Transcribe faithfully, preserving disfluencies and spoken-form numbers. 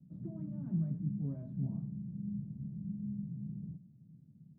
What's going on right before S one?